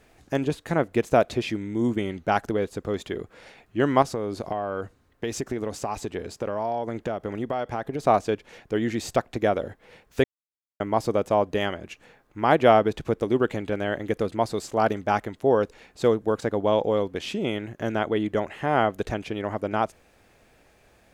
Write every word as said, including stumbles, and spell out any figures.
and just kind of gets that tissue moving back the way it's supposed to. Your muscles are basically little sausages that are all linked up. And when you buy a package of sausage, they're usually stuck together. Think of a muscle that's all damaged. My job is to put the lubricant in there and get those muscles sliding back and forth so it works like a well-oiled machine, and that way you don't have the tension, you don't have the knots.